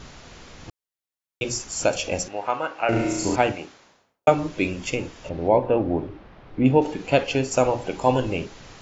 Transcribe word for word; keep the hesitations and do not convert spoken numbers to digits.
Names such as Muhammad Arif Suhaimi, Thum Ping Cheng, and Walter Woon. We hope to capture some of the common names